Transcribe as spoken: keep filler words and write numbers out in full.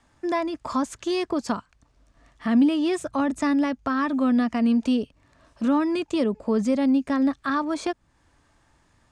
आम्दानी खस्किएको छ! हामीले यस अडचानलाई पार गर्नाका निम्ति रणनीतिहरू खोजेर निकाल्न आवश्यक